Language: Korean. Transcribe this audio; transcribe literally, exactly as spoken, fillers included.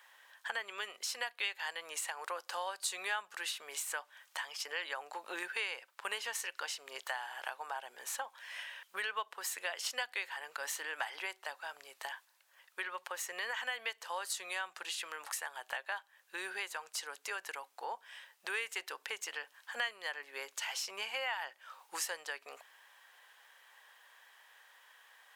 하나님은 신학교에 가는 이상으로 더 중요한 부르심이 있어 당신을 영국 의회에 보내셨을 것입니다. 라고 말하면서 윌버포스가 신학교에 가는 것을 만류했다고 합니다. 윌버포스는 하나님의 더 중요한 부르심을 묵상하다가 의회 정치로 뛰어들었고 노예제도 폐지를 하나님 나라를 위해 자신이 해야 할 우선적인